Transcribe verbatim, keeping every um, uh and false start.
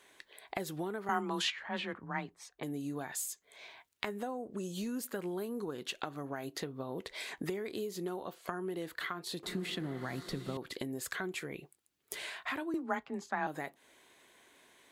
as one of our most treasured rights in the U S. And though we use the language of a right to vote, there is no affirmative constitutional right to vote in this country. How do we reconcile that